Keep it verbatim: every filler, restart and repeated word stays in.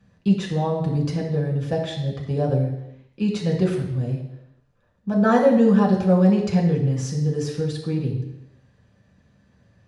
Each longed to be tender and affectionate to the other, each in a different way, but neither knew how to throw any tenderness into this first greeting.